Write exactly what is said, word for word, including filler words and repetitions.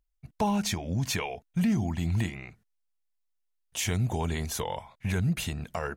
八九五九六零零。全国连锁人品耳